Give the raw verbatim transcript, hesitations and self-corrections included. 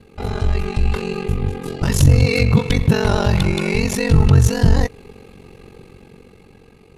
असे गुपित आहे जे उमजाय